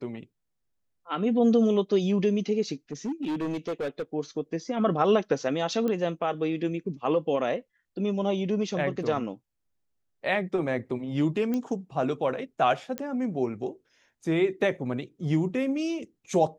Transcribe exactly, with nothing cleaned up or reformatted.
তুমি? আমি বন্ধু মূলত ইউডেমি থেকে শিখতেছি। ইউডেমিতে কয়েকটা কোর্স করতেছি, আমার ভালো লাগতেছে। আমি আশা করি যে আমি পারবো, ইউডেমি খুব ভালো পড়ায়। তুমি মনে হয় ইউডেমি সম্পর্কে একদম জানো। একদম একদম ইউডেমি খুব ভালো পড়ায়। তার সাথে আমি বলবো যে দেখো, মানে ইউডেমি যত